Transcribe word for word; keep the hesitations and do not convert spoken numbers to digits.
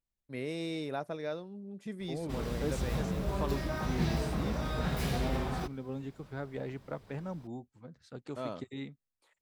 Meio lá, tá ligado? Não tive Pô, isso, mano, ainda esse, bem. essa que tu falou de Recife, cara, você me lembrou um dia que eu fiz a viagem pra Pernambuco, velho. Só que eu Ah, fiquei